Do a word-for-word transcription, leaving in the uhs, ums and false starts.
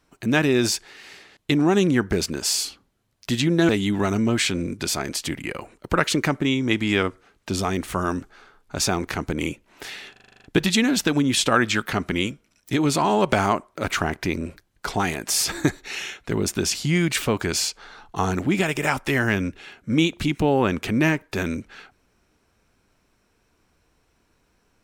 And that is, in running your business, did you know that you run a motion design studio, a production company, maybe a design firm, a sound company? But did you notice that when you started your company, it was all about attracting clients? There was this huge focus on, we got to get out there and meet people and connect and